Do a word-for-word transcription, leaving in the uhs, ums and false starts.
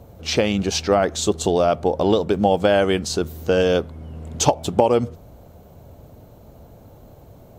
change of strike, subtle there, but a little bit more variance of the top to bottom.